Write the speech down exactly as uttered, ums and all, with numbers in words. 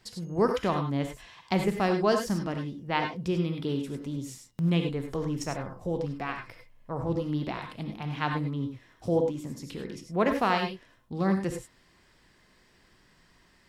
worked on this as if I was somebody that didn't engage with these negative beliefs that are holding back or holding me back and, and having me hold these insecurities? What if I learned this